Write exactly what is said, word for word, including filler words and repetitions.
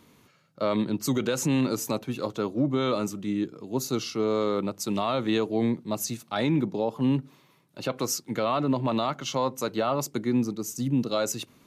Ähm, im Zuge dessen ist natürlich auch der Rubel, also die russische Nationalwährung, massiv eingebrochen. Ich habe das gerade nochmal nachgeschaut. Seit Jahresbeginn sind es siebenunddreißig